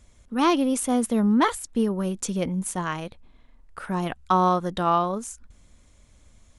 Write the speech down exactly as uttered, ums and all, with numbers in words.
Raggedy says there must be a way to get inside, cried all the dolls.